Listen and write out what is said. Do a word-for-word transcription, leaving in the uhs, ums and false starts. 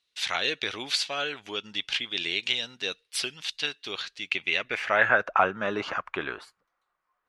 Freie Berufswahl wurden die Privilegien der Zünfte durch die Gewerbefreiheit allmählich abgelöst.